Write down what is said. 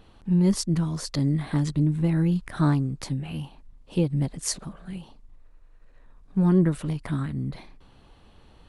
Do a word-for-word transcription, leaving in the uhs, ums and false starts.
Miss Dalston has been very kind to me, he admitted slowly. Wonderfully kind.